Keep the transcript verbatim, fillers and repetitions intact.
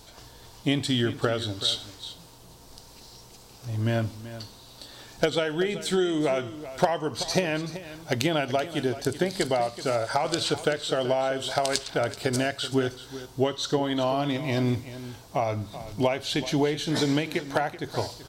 into your presence. Amen. As I read through uh, Proverbs ten, again, I'd like you to, to think about uh, how this affects our lives, how it uh, connects with what's going on in, in uh, life situations, and make it practical.